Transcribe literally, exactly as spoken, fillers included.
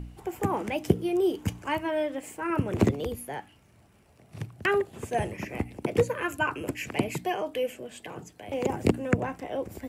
before. Make it unique. I've added a farm underneath it. Now furnish it. It doesn't have that much space, but it'll do for a start space. Okay, that's going to wrap it up for